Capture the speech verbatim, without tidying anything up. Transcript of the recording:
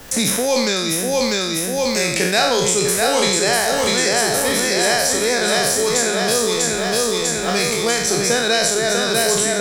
Four million, four million, four million, and Canelo took forty of that, forty of that, fifty of that, so they had another fourteen million, million. I mean, Plant took ten of that, so they had another fourteen.